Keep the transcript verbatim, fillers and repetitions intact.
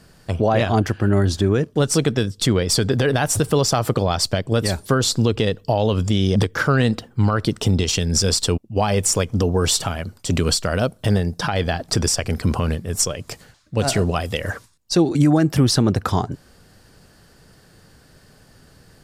why yeah. entrepreneurs do it? Let's look at the two ways. So th- that's the philosophical aspect. Let's yeah. first look at all of the, the current market conditions as to why it's like the worst time to do a startup, and then tie that to the second component. It's like, what's uh, your why there? So you went through some of the cons.